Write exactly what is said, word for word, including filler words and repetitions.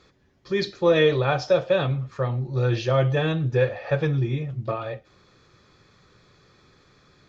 Please play Last F M from Le Jardin des Heavenlies by